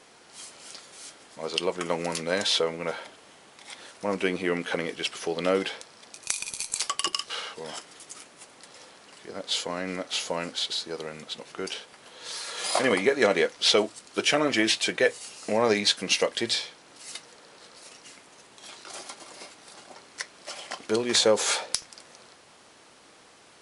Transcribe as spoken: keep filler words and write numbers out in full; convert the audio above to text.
Well, there's a lovely long one there, so I'm going to, what I'm doing here, I'm cutting it just before the node. Well, yeah, that's fine, that's fine, it's just the other end that's not good. Anyway, you get the idea. So the challenge is to get one of these constructed. Build yourself